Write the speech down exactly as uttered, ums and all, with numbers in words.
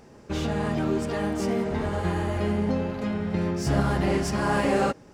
Shadows dancing light, sun is high up.